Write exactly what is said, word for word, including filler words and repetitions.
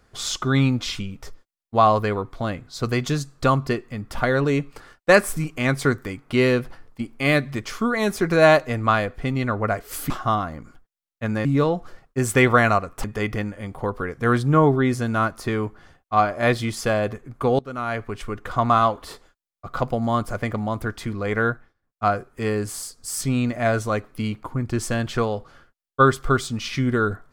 screen cheat while they were playing. So they just dumped it entirely. That's the answer they give. The an- the true answer to that, in my opinion, or what I feel time and they feel is they ran out of time. They didn't incorporate it. There was no reason not to. Uh, as you said, GoldenEye, which would come out a couple months, I think a month or two later, uh, is seen as like the quintessential first-person shooter